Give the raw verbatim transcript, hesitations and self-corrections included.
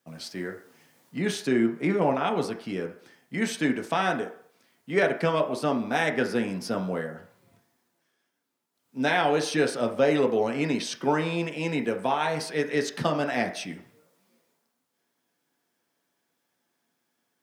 honest here. Used to, even when I was a kid, used to, to find it, you had to come up with some magazine somewhere. Now it's just available on any screen, any device. It, it's coming at you.